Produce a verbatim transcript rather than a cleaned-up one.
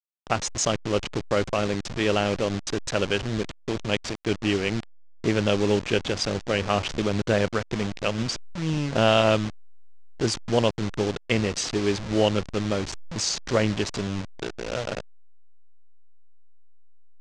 past the psychological profiling to be allowed onto television, which of course makes it good viewing, even though we'll all judge ourselves very harshly when the day of reckoning comes. Mm. Um, there's one of them called Innes, who is one of the most the strangest and uh,